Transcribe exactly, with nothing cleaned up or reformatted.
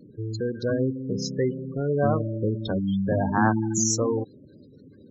Today the state put out, they touched their hats, so